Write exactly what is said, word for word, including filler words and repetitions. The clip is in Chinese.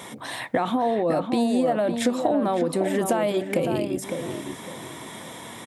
然后我毕业了之后呢，我就是在给